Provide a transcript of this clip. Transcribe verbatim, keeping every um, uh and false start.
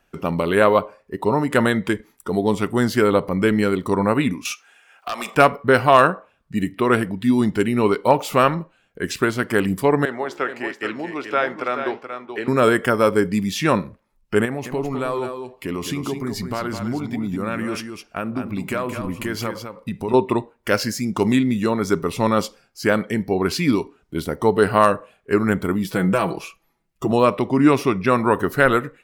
se tambaleaba económicamente como consecuencia de la pandemia del coronavirus. Amitabh Behar, director ejecutivo interino de Oxfam, expresa que el informe muestra que el mundo está entrando en una década de división. Tenemos por un lado que los cinco principales multimillonarios han duplicado su riqueza y por otro, casi cinco mil millones de personas se han empobrecido, destacó Behar en una entrevista en Davos. Como dato curioso, John Rockefeller,